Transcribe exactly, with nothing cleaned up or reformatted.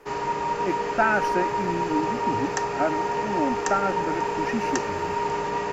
Ik taastte yn in wike hyt har in onoantastbere posysje yn.